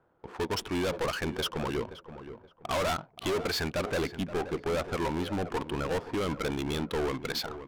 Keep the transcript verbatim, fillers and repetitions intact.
fue construida por agentes como yo. Ahora, quiero presentarte al equipo que puede hacer lo mismo por tu negocio, emprendimiento o empresa.